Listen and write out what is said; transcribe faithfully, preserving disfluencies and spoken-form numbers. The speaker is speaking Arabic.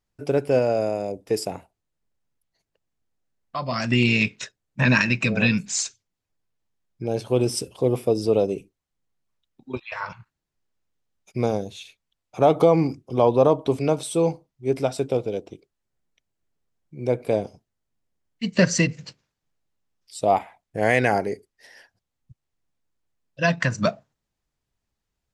تلاتة تسعة. طبعا عليك، انا عليك يا ماشي. برنس. ماشي، خد الس- خد الفزورة دي. قول يا عم. ماشي. رقم لو ضربته في نفسه يطلع ستة وتلاتين، ده كام؟ ستة في ست. صح، يا عيني عليك. ركز بقى.